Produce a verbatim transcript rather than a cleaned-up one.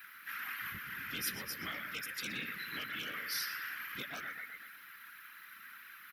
This was my destiny, not yours. The other.